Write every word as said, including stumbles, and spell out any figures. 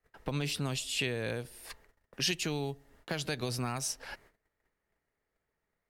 pomyślność w życiu każdego z nas.